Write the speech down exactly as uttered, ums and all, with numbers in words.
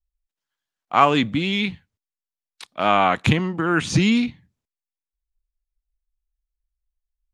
Ali B, uh, Kimber C,